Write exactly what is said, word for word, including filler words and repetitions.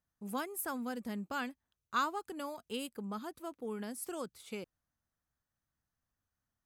વનસંવર્ધન પણ આવકનો એક મહત્ત્વપૂર્ણ સ્રોત છે.